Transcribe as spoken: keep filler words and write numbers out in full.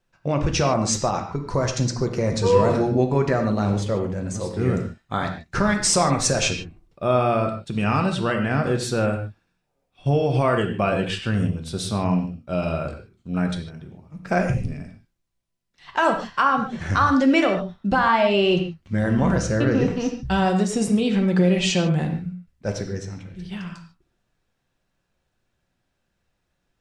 I want to put you all on the spot. Quick questions, quick answers, all right? We'll, we'll go down the line. We'll start with Dennis. Let's do it. All right. Current song obsession. Uh, to be honest, right now, it's uh, Wholehearted by Extreme. It's a song uh, from nineteen ninety-one. Okay. Yeah. Oh, um, On the Middle by... Maren Morris, there it is. uh, This Is Me from The Greatest Showman. That's a great soundtrack. Yeah.